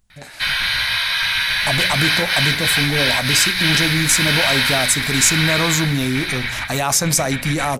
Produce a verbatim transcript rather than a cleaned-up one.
Aby, aby, to, aby to fungovalo, aby si úředníci nebo ajťáci, kteří si nerozumějí, a já jsem z í té a